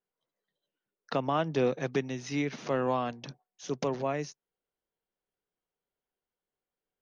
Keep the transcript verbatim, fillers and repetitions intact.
Commander Ebenezir Farrand supervised